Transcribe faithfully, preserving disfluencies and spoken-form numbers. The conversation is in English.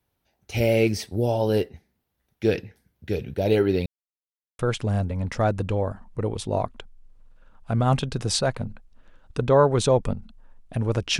Tags, wallet. Good, good. We got everything. First landing and tried the door, but it was locked. I mounted to the second. The door was open, and with a